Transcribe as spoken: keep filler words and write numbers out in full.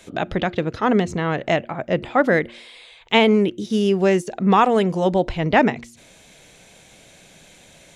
a productive economist now at, at, at Harvard, and he was modeling global pandemics.